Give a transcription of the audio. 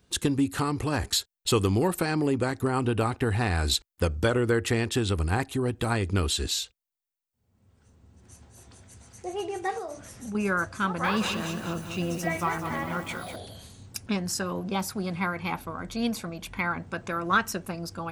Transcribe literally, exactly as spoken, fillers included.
can be complex, so the more family background a doctor has, the better their chances of an accurate diagnosis. Look at your bubbles. We are a combination of genes, environment, and nurture. And so, yes, we inherit half of our genes from each parent, but there are lots of things going